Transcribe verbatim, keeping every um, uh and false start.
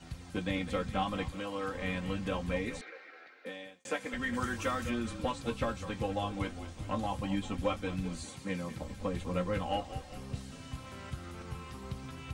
The names are Dominic Miller and Lindell Mays. And second-degree murder charges, plus the charges that go along with unlawful use of weapons, you know, place, whatever, and all.